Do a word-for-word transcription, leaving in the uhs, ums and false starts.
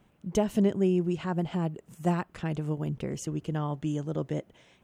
definitely we haven't had that kind of a winter, so we can all be a little bit